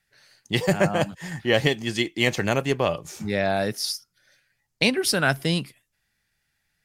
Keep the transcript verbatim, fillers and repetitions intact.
Yeah, um, yeah. The answer, none of the above. Yeah, it's Anderson. I think